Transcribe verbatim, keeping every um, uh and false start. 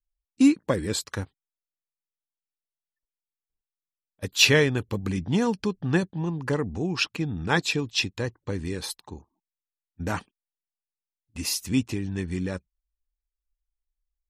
и повестка. Отчаянно побледнел тут Непман Горбушкин, начал читать повестку. Да, действительно велят